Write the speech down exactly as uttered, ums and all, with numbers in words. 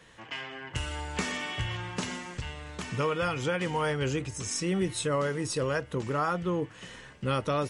Dobar dan, želimo, ovo je Žikica Simić, ovo je emisija Leto u gradu na talasu